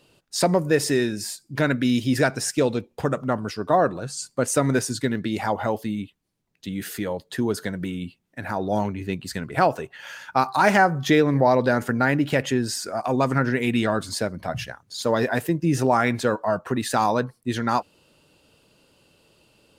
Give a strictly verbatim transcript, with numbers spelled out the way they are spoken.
some of this is going to be, he's got the skill to put up numbers regardless, but some of this is going to be how healthy do you feel Tua is going to be and how long do you think he's going to be healthy? Uh, I have Jalen Waddle down for ninety catches, uh, eleven eighty yards, and seven touchdowns. So I, I think these lines are are pretty solid. These are not